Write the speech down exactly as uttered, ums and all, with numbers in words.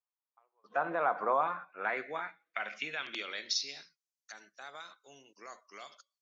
Al voltant de la proa, l'aigua, partida amb violència, cantava un gloc-gloc